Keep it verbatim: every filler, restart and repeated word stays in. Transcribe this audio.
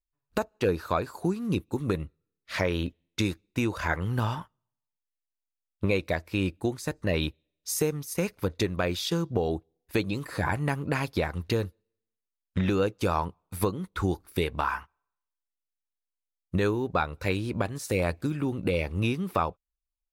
tách rời khỏi khối nghiệp của mình hay triệt tiêu hẳn nó. Ngay cả khi cuốn sách này xem xét và trình bày sơ bộ về những khả năng đa dạng trên, lựa chọn vẫn thuộc về bạn. Nếu bạn thấy bánh xe cứ luôn đè nghiến vào